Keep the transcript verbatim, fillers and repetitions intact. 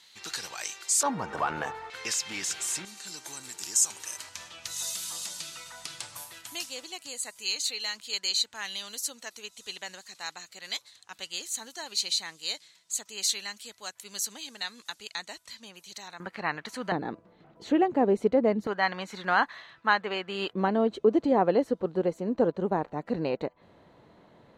කරවයි. සම්බන්ධ වන්න S B S Sinhala ගුවන්විදුලිය සමග. මේ ගෙවිලගේ සතියේ ශ්‍රී ලාංකීය දේශපාලනයේ උණුසුම් තත්ත්වවිත්ති පිළිබඳව කතා බහ කරන අපගේ සඳුදා විශේෂාංගය සතියේ ශ්‍රී ලාංකීය පුවත් විමසුම එහෙමනම් අපි අදත් මේ විදිහට ආරම්භ කරන්නට සූදානම්. ශ්‍රී ලංකාවේ සිට දැන් සූදානම්ව සිටිනවා මාධ්‍යවේදී මනෝජ් උදටියාවල සුපුරුදු රැසින් තොරතුරු වාර්තා කරන්නට.